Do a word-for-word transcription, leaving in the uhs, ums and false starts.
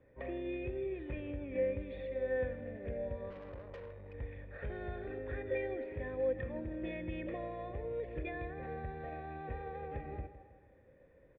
童年的梦想。